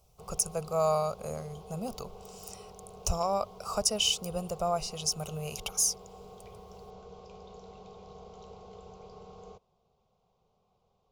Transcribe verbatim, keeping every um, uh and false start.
kocowego y, namiotu, to chociaż nie będę bała się, że zmarnuję ich czas.